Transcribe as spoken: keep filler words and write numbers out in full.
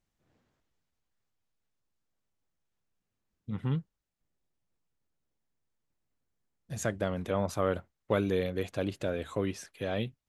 Ujú. Exactamente, vamos a ver cuál de, de esta lista de hobbies que hay